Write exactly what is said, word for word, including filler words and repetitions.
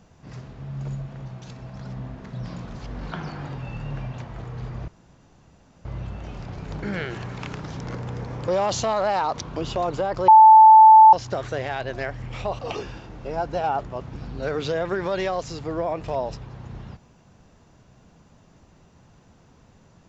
We all saw that. We saw exactly all stuff they had in there. They had that, but there was everybody else's but Ron Paul's.